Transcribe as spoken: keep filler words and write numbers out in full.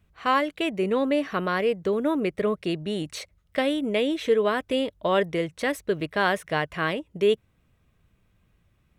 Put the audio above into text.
हाल के दिनों में हमारे दोनों मित्रों के बीच कई नई शुरुआतें और दिलचस्प विकास गाथाएँ देख